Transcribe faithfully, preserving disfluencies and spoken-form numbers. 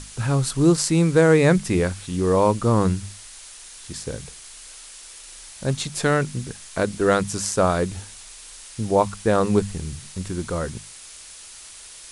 "The house will seem very empty after you're all gone," she said. And she turned at Durrance's side and walked down with him into the garden.